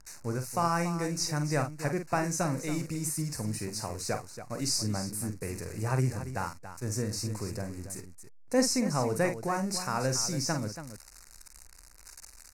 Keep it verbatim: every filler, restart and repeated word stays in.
我的发音跟腔调还被班上 A B C 同学嘲笑，我一时蛮自卑的，压力很大，真的是很辛苦的一段日子。但幸好我在观察了系上的